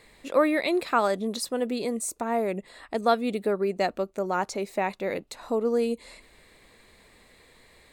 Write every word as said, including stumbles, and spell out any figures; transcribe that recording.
or you're in college and just want to be inspired, I'd love you to go read that book, The Latte Factor. It totally